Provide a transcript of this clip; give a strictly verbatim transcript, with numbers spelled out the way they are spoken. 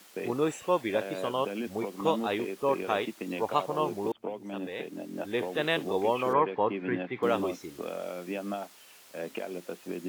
ঊনৈছশ বিৰাশী চনত মুখ্য আয়ুক্তৰ ঠাইত প্ৰশাসনৰ মুৰব্বী হিচাপে লেফটেনেণ্ট গভৰ্ণৰৰ পদ সৃষ্টি কৰা হৈছিল।